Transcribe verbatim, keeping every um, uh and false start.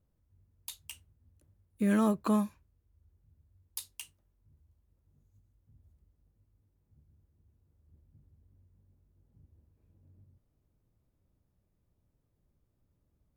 ìran kan.